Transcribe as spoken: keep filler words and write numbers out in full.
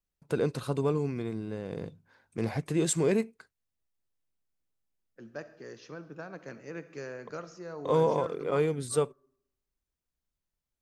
حتى الانتر خدوا بالهم من ال من الحته دي. اسمه ايريك. الباك الشمال بتاعنا كان ايريك جارسيا اه وجيرارد ايوه مارتن. بالظبط.